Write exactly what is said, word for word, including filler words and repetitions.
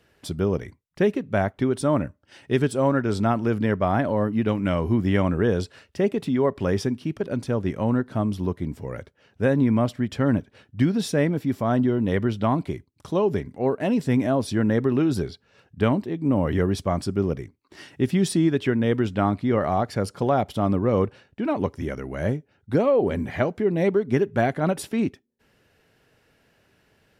responsibility. Take it back to its owner. If its owner does not live nearby or you don't know who the owner is, take it to your place and keep it until the owner comes looking for it. Then you must return it. Do the same if you find your neighbor's donkey, clothing, or anything else your neighbor loses. Don't ignore your responsibility. If you see that your neighbor's donkey or ox has collapsed on the road, do not look the other way. Go and help your neighbor get it back on its feet.